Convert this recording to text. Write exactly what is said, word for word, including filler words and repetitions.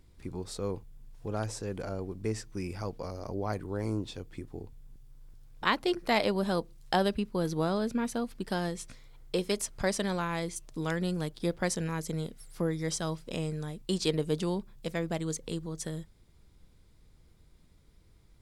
people. So what I said uh, would basically help uh, a wide range of people. I think that it will help other people as well as myself, because if it's personalized learning, like you're personalizing it for yourself and like each individual, if everybody was able to